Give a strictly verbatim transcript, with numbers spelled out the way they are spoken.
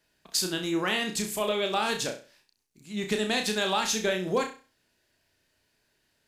oxen and he ran to follow Elijah. You can imagine Elisha going, what